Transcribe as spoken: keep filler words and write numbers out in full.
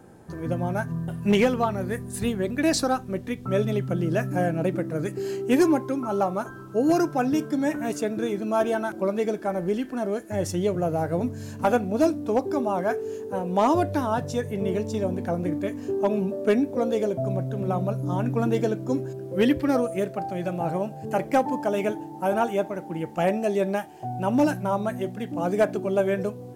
விதமான நிகழ்வானது ஸ்ரீ வெங்கடேஸ்வரா மெட்ரிக் மேல்நிலைப் பள்ளியில் நடைபெற்றது. இது மட்டும் அல்லாமல் ஒவ்வொரு பள்ளிக்குமே சென்று இது மாதிரியான குழந்தைகளுக்கான விழிப்புணர்வு செய்ய உள்ளதாகவும் அதன் முதல் துவக்கமாக மாவட்ட ஆட்சியர் இந்நிகழ்ச்சியில் வந்து கலந்துக்கிட்டு அவங்க பெண் குழந்தைகளுக்கு மட்டும் இல்லாமல் ஆண் குழந்தைகளுக்கும் விழிப்புணர்வு ஏற்படுத்தும் விதமாகவும் தற்காப்பு கலைகள் அதனால் ஏற்படக்கூடிய பயன்கள் என்ன, நம்மளை நாம் எப்படி பாதுகாத்து கொள்ள வேண்டும்